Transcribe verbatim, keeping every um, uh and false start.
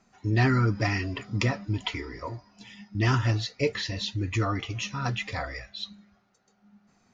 Narrowband gap material now has excess majority charge carriers.